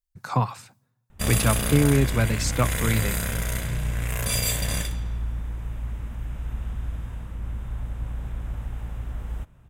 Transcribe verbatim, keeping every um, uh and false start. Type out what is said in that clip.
cough, which are periods where they stop breathing.